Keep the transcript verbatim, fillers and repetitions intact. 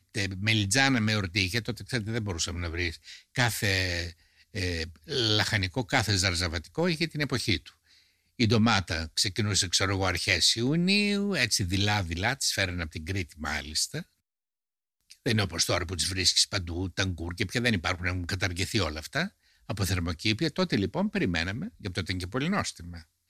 μελιτζάνα με ορτίγια, τότε ξέρετε δεν μπορούσαμε να βρεις κάθε ε, λαχανικό, κάθε ζαρζαβατικό είχε την εποχή του. Η ντομάτα ξεκινούσε, ξέρω εγώ, αρχές Ιουνίου, έτσι δειλά-δειλά, τις φέρανε από την Κρήτη μάλιστα. Δεν είναι όπως τώρα που τις βρίσκεις παντού, ταγκούρ και πια δεν υπάρχουν, έχουν καταργηθεί όλα αυτά από θερμοκήπια. Τότε λοιπόν περιμέναμε, γιατί τότε ήταν και πολύ νόστιμα.